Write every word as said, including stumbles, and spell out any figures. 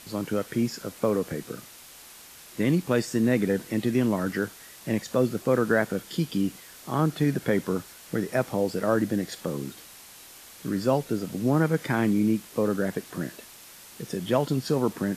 onto a piece of photo paper. Then he placed the negative into the enlarger and exposed the photograph of Kiki onto the paper where the F-holes had already been exposed. The result is a one-of-a-kind unique photographic print. It's a gelatin silver print